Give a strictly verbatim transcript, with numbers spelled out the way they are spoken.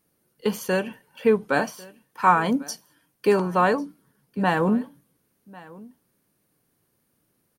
uthr, rhywbeth, paent, gulddail, mewn.